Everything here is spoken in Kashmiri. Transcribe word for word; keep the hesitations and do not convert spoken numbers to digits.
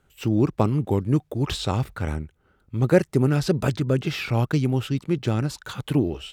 ژوٗر پنن گۄڈنیک کُٹھ صاف کران مگر تمن آسہٕ بجہ بجہ شرٛاکہٕ یمو سۭتۍ مےٚ جانس خطرٕ اوس۔